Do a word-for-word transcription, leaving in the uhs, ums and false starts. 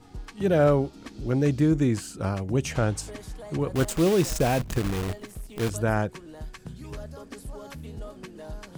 you know, when they do these uh, witch hunts, w- what's really sad to me is that